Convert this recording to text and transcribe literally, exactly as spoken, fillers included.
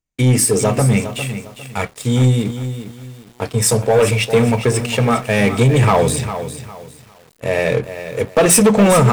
Isso, exatamente. Aqui, aqui em São Paulo a gente tem uma coisa que chama é, Game House. É, é parecido com Lan